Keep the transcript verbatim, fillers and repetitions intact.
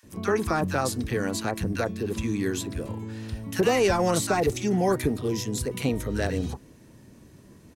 thirty-five thousand parents I conducted a few years ago. Today, I want to cite a few more conclusions that came from that inquiry.